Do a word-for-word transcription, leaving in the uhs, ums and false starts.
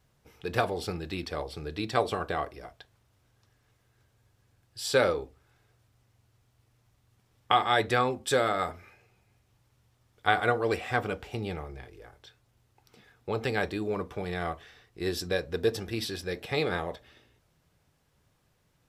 The devil's in the details, and the details aren't out yet. So, I, I don't, uh, I, I don't really have an opinion on that yet. One thing I do want to point out is that the bits and pieces that came out